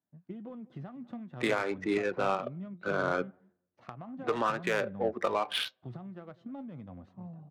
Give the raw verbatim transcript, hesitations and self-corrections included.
the idea that uh, the market over the last